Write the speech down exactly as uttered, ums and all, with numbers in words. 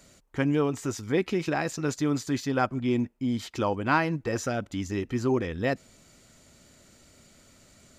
Können wir uns das wirklich leisten, dass die uns durch die Lappen gehen? Ich glaube nein, deshalb diese Episode. Let's